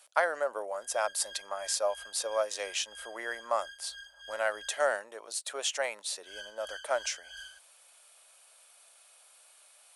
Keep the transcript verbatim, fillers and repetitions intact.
I remember once absenting myself from civilization for weary months. When I returned, it was to a strange city in another country.